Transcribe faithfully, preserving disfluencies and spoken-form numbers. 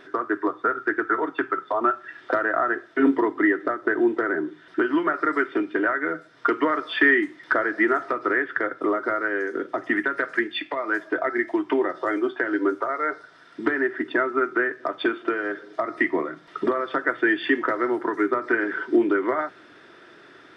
deplasări de către orice persoană care are în proprietate un teren. Deci lumea trebuie să înțeleagă că doar cei care din asta trăiesc, la care activitatea principală este agricultura sau industria alimentară, beneficiază de aceste articole. Doar așa ca să ieșim că avem o proprietate undeva,